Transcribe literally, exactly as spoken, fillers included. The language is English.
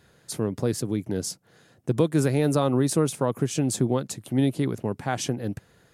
It's from a place of weakness. The book is a hands-on resource for all Christians who want to communicate with more passion and